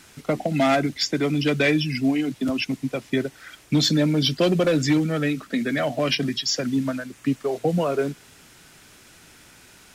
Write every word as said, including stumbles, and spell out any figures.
com Mário, que estreou no dia dez de junho, aqui na última quinta-feira, nos cinemas de todo o Brasil. No elenco tem Daniel Rocha, Letícia Lima, Nelly Pipo, Romulo Arantes,